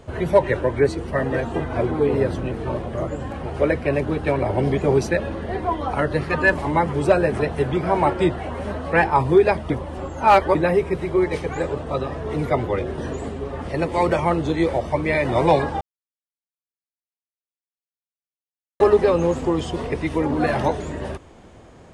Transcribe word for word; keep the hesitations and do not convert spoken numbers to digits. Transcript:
কৃষকে প্ৰগ্ৰেছিভ ফাৰ্মাৰে খুব ভালকৈ এই আঁচনিৰ ক'লে কেনেকৈ তেওঁ লাভান্বিত হৈছে আৰু তেখেতে আমাক বুজালে যে এবিঘা মাটিত প্ৰায় আঢ়ৈ লাখ টকা বিলাহী খেতি কৰি তেখেতে উৎপাদন ইনকাম কৰে। এনেকুৱা উদাহৰণ যদি অসমীয়াই নলওঁ, সকলোকে অনুৰোধ কৰিছোঁ খেতি কৰিবলৈ আহক।